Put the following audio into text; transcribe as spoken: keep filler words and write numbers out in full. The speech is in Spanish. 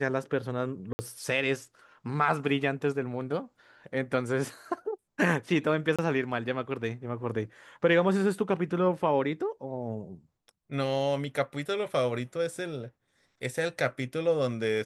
sean las personas, los seres más brillantes del mundo. Entonces, sí, todo empieza a salir mal, ya me acordé, ya me acordé. Pero digamos, ¿ese es tu capítulo favorito? O... No, mi capítulo favorito es el, es el capítulo donde